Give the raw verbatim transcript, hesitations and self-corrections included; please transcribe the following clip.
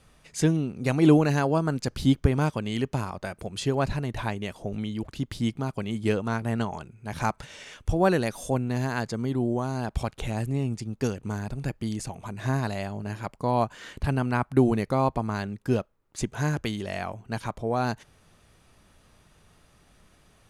ซึ่งยังไม่รู้นะฮะว่ามันจะพีคไปมากกว่านี้หรือเปล่าแต่ผมเชื่อว่าถ้าในไทยเนี่ยคงมียุคที่พีคมากกว่านี้เยอะมากแน่นอนนะครับเพราะว่าหลายๆคนนะฮะอาจจะไม่รู้ว่าพอดแคสต์เนี่ยจริงๆเกิดมาตั้งแต่ปีสองพันห้าแล้วนะครับก็ถ้านับๆดูเนี่ยก็ประมาณเกือบสิบห้าปีแล้วนะครับเพราะว่า